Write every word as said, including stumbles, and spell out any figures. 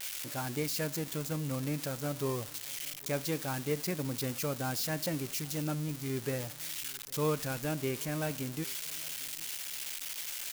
Gandhi Shazi Tuzum Noni Tazando Jabji Gandhi Tidum Jenchoda Shachangi Chujinam Gube So Tazan de Kenla Gindu